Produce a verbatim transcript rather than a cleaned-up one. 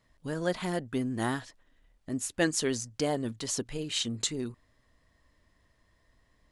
Well, it had been that, and Spencer's den of dissipation, too.